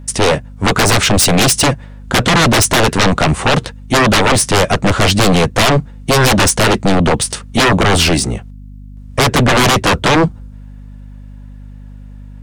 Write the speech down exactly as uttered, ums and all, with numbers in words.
в оказавшемся месте, которое доставит вам комфорт и удовольствие от нахождения там и не доставит неудобств и угроз жизни. Это говорит о том,